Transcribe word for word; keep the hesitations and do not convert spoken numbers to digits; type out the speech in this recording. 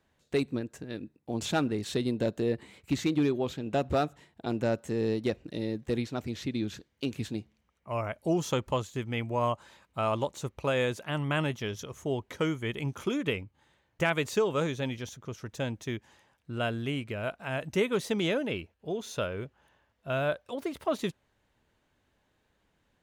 statement um, on Sunday saying that uh, his injury wasn't that bad and that, uh, yeah, uh, there is nothing serious in his knee. All right. Also positive, meanwhile, uh, lots of players and managers for COVID, including David Silva, who's only just, of course, returned to La Liga. Uh, Diego Simeone also. Uh, all these positives.